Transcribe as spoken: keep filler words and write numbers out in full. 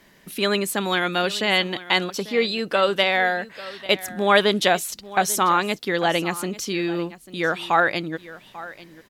feeling a similar emotion, similar and emotion. to hear you go there, you go there it's more than just more a song. Just you're letting us into, letting us into your heart and your, your heart and your